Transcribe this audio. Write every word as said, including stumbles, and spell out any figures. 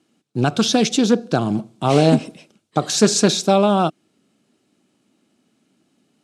Na to se ještě zeptám, ale pak se se stala